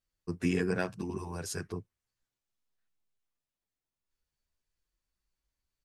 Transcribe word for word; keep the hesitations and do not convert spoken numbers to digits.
होती है अगर आप दूर हो घर से तो।